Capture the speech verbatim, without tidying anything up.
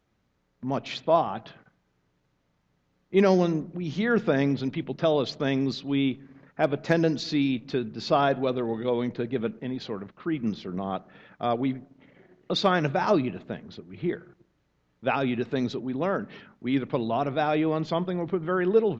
much thought. You know, when we hear things and people tell us things, we have a tendency to decide whether we're going to give it any sort of credence or not. Uh, we assign a value to things that we hear, value to things that we learn. We either put a lot of value on something or put very little